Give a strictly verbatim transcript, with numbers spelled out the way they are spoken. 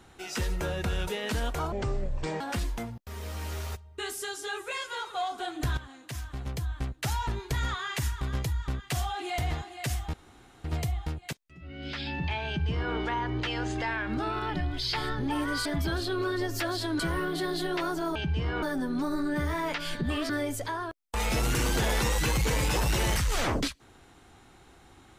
现在特别的好。This is the rhythm of the night, oh night, oh yeah. A new rap new star， 魔动上你的想做什么就做什么，就让像是我做我的梦来，你说 it's all。